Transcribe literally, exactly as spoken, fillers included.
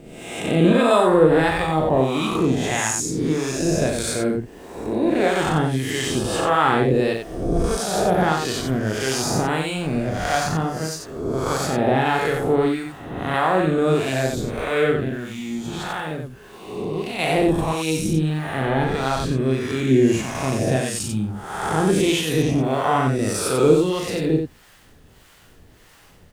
And now we're back on our weekly cast here with this episode. We gotta you should subscribe that we'll put stuff out this winter. There's a signing, we have a press conference, we'll put some of that out there for you. And I already know that we have some player interviews, just kind of looking ahead to twenty eighteen and wrapping up some really good years from twenty seventeen. Conversations is more on this, so those little tidbits